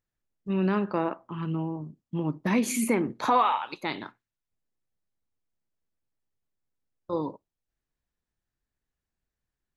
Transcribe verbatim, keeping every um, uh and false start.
もうなんか、あの、もう大自然パワーみたいな。そう。